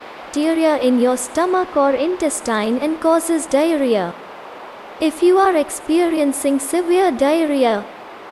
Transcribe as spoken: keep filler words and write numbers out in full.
bacteria in your stomach or intestine and causes diarrhea. If you are experiencing severe diarrhea,